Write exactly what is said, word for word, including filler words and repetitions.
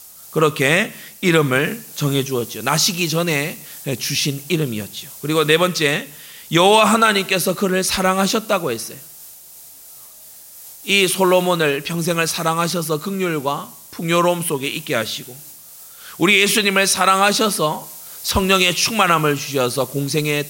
그렇게 이름을 정해 주었죠. 나시기 전에 주신 이름이었죠. 그리고 네 번째, 여호와 하나님께서 그를 사랑하셨다고 했어요. 이 솔로몬을 평생을 사랑하셔서 긍휼과 풍요로움 속에 있게 하시고, 우리 예수님을 사랑하셔서 성령의 충만함을 주셔서 공생의